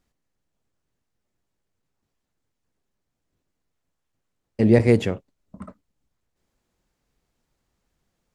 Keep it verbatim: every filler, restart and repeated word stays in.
El viaje hecho.